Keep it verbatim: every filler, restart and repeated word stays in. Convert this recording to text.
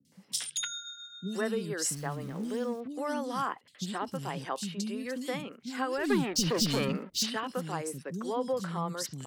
Whether you're selling a little or a lot, Shopify helps you do your thing. However you cha-ching, Shopify is the global commerce